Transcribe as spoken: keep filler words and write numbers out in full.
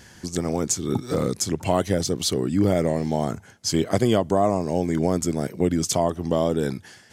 Then I went to the uh, to the podcast episode where you had on him on. See, I think y'all brought on Only Ones and like what he was talking about and